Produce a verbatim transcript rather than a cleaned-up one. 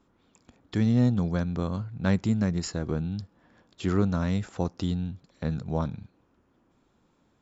twenty nine November nineteen ninety seven zero nine fourteen and one